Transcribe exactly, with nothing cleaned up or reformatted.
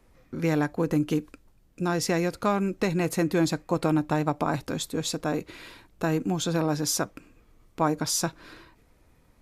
vielä kuitenkin naisia, jotka on tehneet sen työnsä kotona tai vapaaehtoistyössä tai, tai muussa sellaisessa paikassa.